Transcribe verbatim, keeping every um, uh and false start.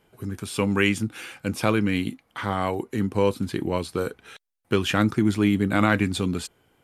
with me for some reason and telling me how important it was that Bill Shankly was leaving, and I didn't understand